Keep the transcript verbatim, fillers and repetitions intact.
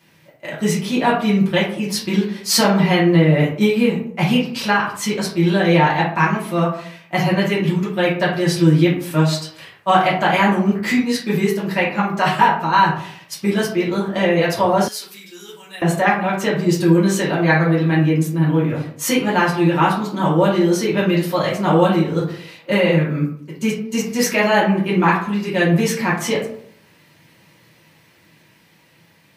risikerer at blive en brik i et spil, som han øh, ikke er helt klar til at spille, og jeg er bange for, at han er den ludobrik, der bliver slået hjem først, og at der er nogen kynisk bevidst omkring ham, der bare spiller spillet. Jeg tror også, at Sofie Lede, hun er stærk nok til at blive stående, selvom Jakob Ellemann Jensen han ryger. Se, hvad Lars Løkke Rasmussen har overlevet, se, hvad Mette Frederiksen har overlevet. Det, det, det skal der en, en magtpolitiker, en vis karakter